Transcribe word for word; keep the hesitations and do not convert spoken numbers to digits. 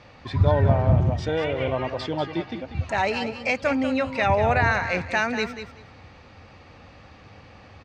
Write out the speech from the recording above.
visitado la, la sede de la natación artística. Ahí, estos niños que ahora están